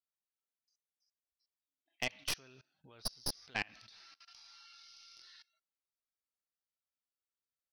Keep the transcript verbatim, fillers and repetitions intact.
Actual versus planned.